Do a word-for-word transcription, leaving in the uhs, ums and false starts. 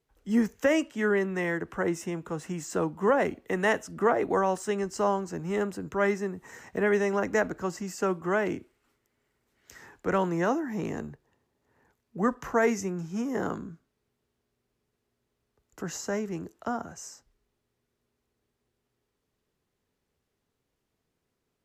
You think you're in there to praise him because he's so great. And that's great. We're all singing songs and hymns and praising and everything like that because he's so great. But on the other hand, we're praising him for saving us.